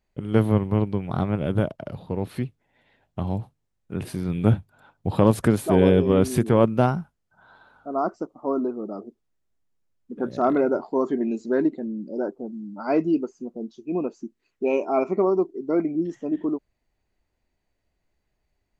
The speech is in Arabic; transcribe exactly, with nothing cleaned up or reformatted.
الليفر برضو عامل اداء خرافي اهو السيزون ده. وخلاص كده الس- لا هو بقى السيتي ال- ودع. انا عكسك في حوار الليفر ده على فكره. ما كانش عامل اداء خرافي بالنسبه لي، كان اداء كان عادي، بس ما كانش فيه منافسين. يعني على فكره برضه الدوري الانجليزي السنه دي كله